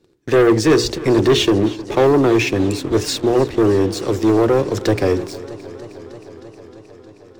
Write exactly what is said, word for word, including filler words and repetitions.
There exist, in addition, polar motions with smaller periods of the order of decades.